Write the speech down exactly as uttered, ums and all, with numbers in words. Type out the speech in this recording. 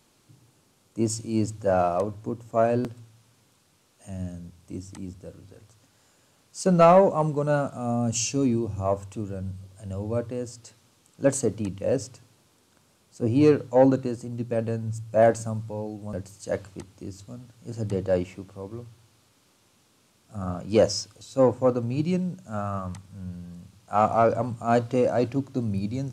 This is the output file and this is the results. So now I'm gonna uh, show you how to run ANOVA test. Let's say t-test. So here all the tests, independence, paired sample. Let's check with this one. It's a data issue problem. Uh, yes, so for the median, um, I, I, I, I took the median